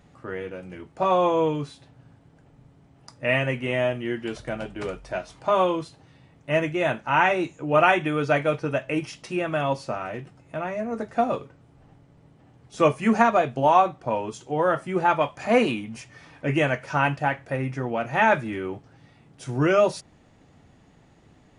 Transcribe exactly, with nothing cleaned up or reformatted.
create a new post. And again, you're just going to do a test post. And again, I what I do is I go to the H T M L side and I enter the code. So if you have a blog post or if you have a page, again, a contact page or what have you, it's real.